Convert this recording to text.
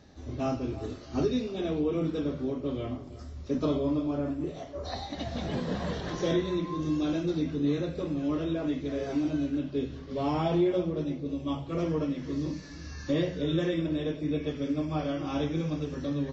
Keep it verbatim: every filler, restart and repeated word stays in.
അതിലിങ്ങനെ ഓരോരുത്തരുടെ ഫോട്ടോ കാണാം. എത്ര കോന്തന്മാരാണെങ്കിൽ ചരിഞ്ഞ് നിൽക്കുന്നു, മലന്ന് നിൽക്കുന്നു, ഏതൊക്കെ മോഡലിലാ നിൽക്കണേ. അങ്ങനെ നിന്നിട്ട് ഭാര്യയുടെ കൂടെ നിൽക്കുന്നു, മക്കളുടെ കൂടെ നിൽക്കുന്നു. ഏഹ് എല്ലാരും ഇങ്ങനെ നിരത്തിയിലൊക്കെ പെങ്ങന്മാരാണ്. ആരെങ്കിലും വന്ന് പെട്ടെന്ന്